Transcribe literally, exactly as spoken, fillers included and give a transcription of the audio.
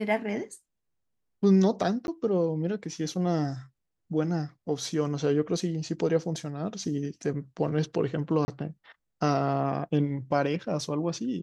las redes? Pues no tanto, pero mira que sí es una buena opción. O sea, yo creo que sí, sí podría funcionar si te pones, por ejemplo, a- a- en parejas o algo así.